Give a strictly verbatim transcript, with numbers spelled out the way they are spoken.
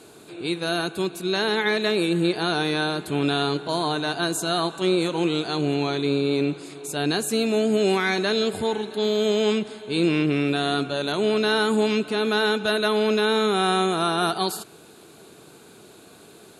إذا تتلى عليه آياتنا قال أساطير الأولين سنسمه على الخرطوم إنا بلوناهم كما بلونا أصحاب